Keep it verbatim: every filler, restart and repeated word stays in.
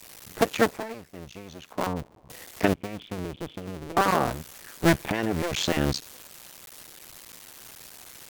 Put your faith in Jesus Christ. Confess Him as the Son of God. Repent of your sins.